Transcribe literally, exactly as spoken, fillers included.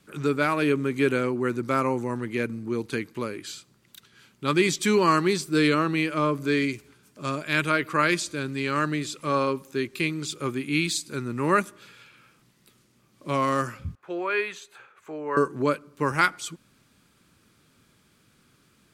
the valley of Megiddo, where the Battle of Armageddon will take place. Now these two armies, the army of the uh, Antichrist and the armies of the kings of the east and the north, are poised for what perhaps